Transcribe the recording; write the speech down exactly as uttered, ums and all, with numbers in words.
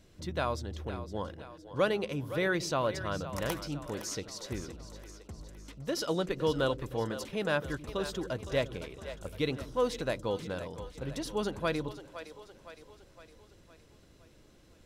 two thousand twenty-one, running a very solid time of nineteen point six two. This Olympic gold medal performance came after close to a decade of getting close to that gold medal, but it just wasn't quite able to